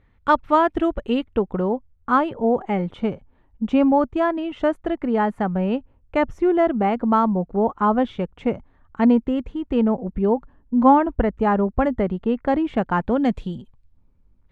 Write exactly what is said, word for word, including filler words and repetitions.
અપવાદરૂપ એક ટુકડો આઈ O L છે, જે મોતિયાની શસ્ત્રક્રિયા સમયે કેપ્સ્યુલર બેગમાં મૂકવો આવશ્યક છે અને તેથી તેનો ઉપયોગ ગૌણ પ્રત્યારોપણ તરીકે કરી શકાતો નથી.